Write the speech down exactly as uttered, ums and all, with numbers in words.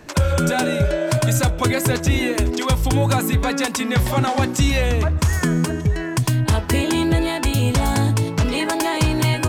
Daddy, isapogesa tie Jiwe fumuga zibajanti nefana watie Apili nanya dila Ndiba nga inego